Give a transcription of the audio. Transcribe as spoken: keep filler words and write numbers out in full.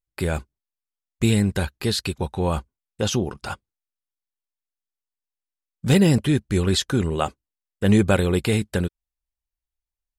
kaikkea, pientä, keskikokoa ja suurta. Veneen tyyppi oli skylla, ja Nyberg oli kehittänyt